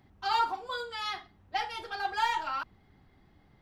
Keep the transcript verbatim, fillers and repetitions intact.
เออของมึงไงแล้วเมียจะมาลำเลิกเหรอ